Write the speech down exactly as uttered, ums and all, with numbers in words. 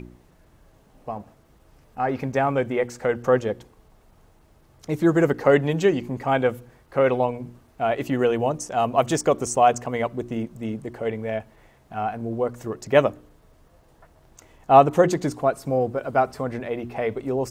bump. Uh, you can download the Xcode project. If you're a bit of a code ninja, you can kind of code along uh, if you really want. Um, I've just got the slides coming up with the, the, the coding there, uh, and we'll work through it together. Uh, the project is quite small, but about two hundred eighty K, but you'll also